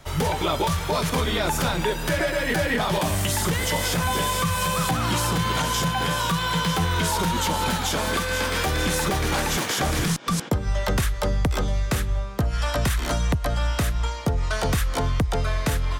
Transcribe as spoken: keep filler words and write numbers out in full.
باقلوا بادکنی از خنده بری بری هوا ایستگاه چهارشنبه ایستگاه پنجشنبه ایستگاه چهارشنبه ایستگاه پنجشنبه